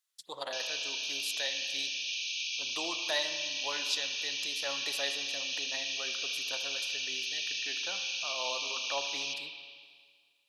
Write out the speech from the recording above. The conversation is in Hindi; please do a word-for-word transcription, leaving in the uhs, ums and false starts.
को हराया था, जो कि उस टाइम की दो टाइम वर्ल्ड चैंपियन थी, seventy five and seventy nine world cup जीता था वेस्ट इंडीज़ ने क्रिकेट का, और वो टॉप टीम थी।